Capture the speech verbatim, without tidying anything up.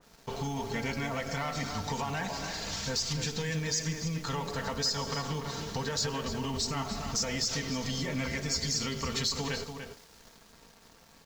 jaderné elektrárny v Dukovanech s tím, že to je nezbytný krok, tak aby se opravdu podařilo do budoucna zajistit nový energetický zdroj pro Českou republiku.